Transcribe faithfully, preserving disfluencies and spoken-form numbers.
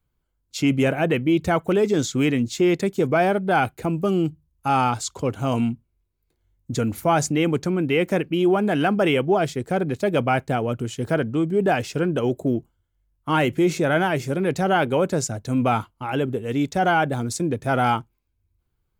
Cibiyar adabi ta kwalejin Sweden ce take bayar da kambun a Stockholm. Jon Fosse ne mutumin da ya karɓi wannan lambar yabo a shekarar da ta gabata, wato shekarar dubu biyu da ashirin da uku. An haife shi ranar ashirin da tara ga watan Satumba a alif da ɗari tara da hamsin da tara.